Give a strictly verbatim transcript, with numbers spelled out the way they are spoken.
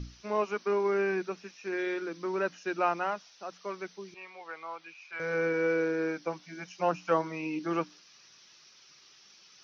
może były dosyć był lepszy dla nas, aczkolwiek później mówię, no gdzieś e, tą fizycznością i dużo